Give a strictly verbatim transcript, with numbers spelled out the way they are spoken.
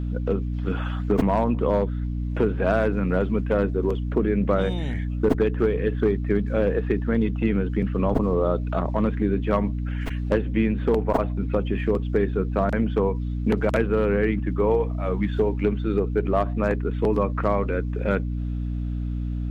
uh, the, the amount of pizzazz and razzmatazz that was put in by mm. the Betway S A twenty team has been phenomenal. Uh, uh, honestly, the jump has been so vast in such a short space of time. So, you know, guys are ready to go. Uh, we saw glimpses of it last night, a sold-out crowd at, at